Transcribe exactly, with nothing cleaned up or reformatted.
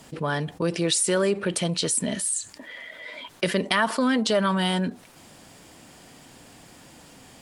one with your silly pretentiousness. If an affluent gentleman